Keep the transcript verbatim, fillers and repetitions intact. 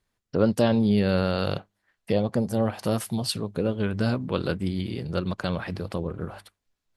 طب انت يعني آه، في اماكن تانية رحتها في مصر وكده غير دهب، ولا دي ده المكان الوحيد يعتبر اللي رحته؟